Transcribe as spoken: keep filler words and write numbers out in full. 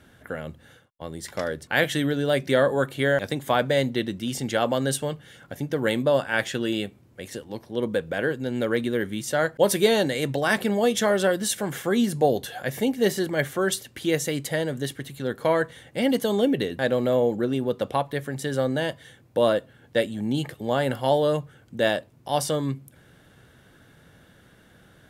background on these cards. I actually really like the artwork here. I think five man did a decent job on this one. I think the rainbow actually makes it look a little bit better than the regular V-Star. Once again, a black and white Charizard. This is from Freeze Bolt. I think this is my first P S A ten of this particular card, and it's unlimited. I don't know really what the pop difference is on that, but that unique Lion Hollow, that awesome